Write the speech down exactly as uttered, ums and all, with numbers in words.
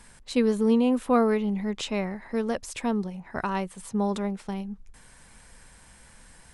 She was leaning forward in her chair, her lips trembling, her eyes a smoldering flame.